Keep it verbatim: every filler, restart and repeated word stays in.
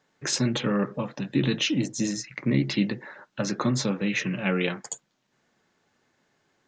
The historic centre of the village is designated as a conservation area.